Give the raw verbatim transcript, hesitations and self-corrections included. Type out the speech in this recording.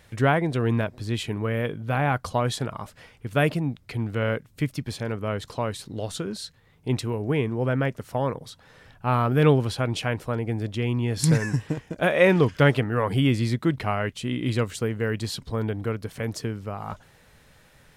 The Dragons are in that position where they are close enough. If they can convert fifty percent of those close losses into a win, well, they make the finals. Um, then all of a sudden, Shane Flanagan's a genius. And uh, and look, don't get me wrong, he is. He's a good coach. He, he's obviously very disciplined and got a defensive uh,